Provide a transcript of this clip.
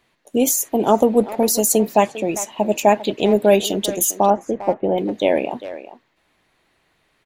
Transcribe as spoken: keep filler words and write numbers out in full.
This and other wood processing factories have attracted immigration to the sparsely populated area.